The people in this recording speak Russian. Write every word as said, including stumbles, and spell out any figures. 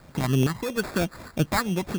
где он находится, там, в общем,